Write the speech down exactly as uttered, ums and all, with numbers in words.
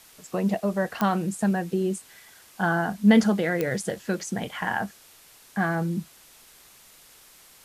it's going to overcome some of these uh, mental barriers that folks might have. Um,